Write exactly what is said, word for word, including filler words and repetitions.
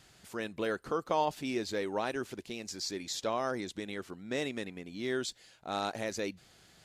friend Blair Kirchhoff. He is a writer for the Kansas City Star. He has been here for many, many, many years, uh, has a